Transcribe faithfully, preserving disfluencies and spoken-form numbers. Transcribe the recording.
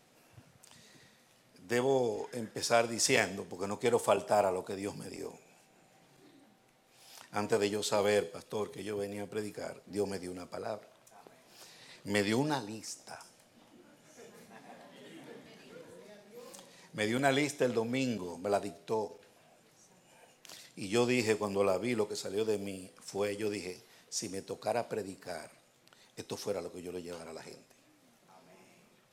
Debo empezar diciendo, porque no quiero faltar a lo que Dios me dio. Antes de yo saber, pastor, que yo venía a predicar, Dios me dio una palabra. Me dio una lista. Me dio una lista el domingo, me la dictó. Y yo dije, cuando la vi, lo que salió de mí fue, yo dije, si me tocara predicar, esto fuera lo que yo le llevara a la gente.